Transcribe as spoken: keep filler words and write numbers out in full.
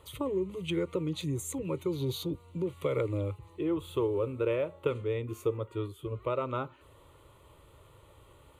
falando diretamente de São Mateus do Sul, no Paraná. Eu sou o André, também de São Mateus do Sul, no Paraná.